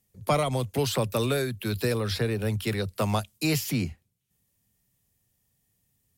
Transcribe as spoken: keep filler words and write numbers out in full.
Paramount Plusalta löytyy Taylor Sheridanin kirjoittama Esi